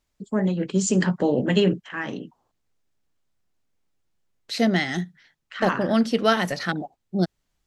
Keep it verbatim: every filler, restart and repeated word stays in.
ทุกคนเนี่ยอยู่ที่สิงคโปร์ไม่ได้อยู่ไทยใช่ไหมแต่ค่ะคุณอ้นคิดว่าอาจจะทำเหมือน